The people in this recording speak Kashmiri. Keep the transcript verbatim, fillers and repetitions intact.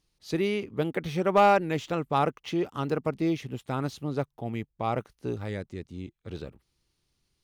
سری وینکٹیشورا نیشنل پارک چھِ آنٛدھرا پرٛدیش، ہِنٛدُستانس منٛز اکھ قومی پارک تہٕ حیاتیٲتی ریزرو۔